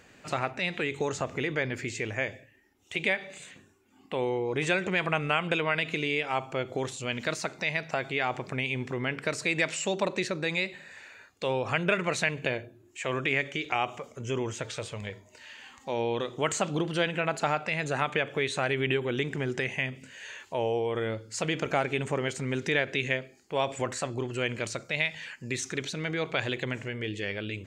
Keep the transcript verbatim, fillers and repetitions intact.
चाहते हैं तो ये कोर्स आपके लिए बेनिफिशियल है। ठीक है, तो रिज़ल्ट में अपना नाम डलवाने के लिए आप कोर्स ज्वाइन कर सकते हैं ताकि आप अपनी इम्प्रूवमेंट कर सकें। यदि आप सौ प्रतिशत देंगे तो हंड्रेड परसेंट श्योरिटी है कि आप ज़रूर सक्सेस होंगे। और व्हाट्सएप ग्रुप ज्वाइन करना चाहते हैं जहां पे आपको ये सारी वीडियो के लिंक मिलते हैं और सभी प्रकार की इन्फॉर्मेशन मिलती रहती है, तो आप व्हाट्सएप ग्रुप ज्वाइन कर सकते हैं। डिस्क्रिप्शन में भी और पहले कमेंट में मिल जाएगा लिंक।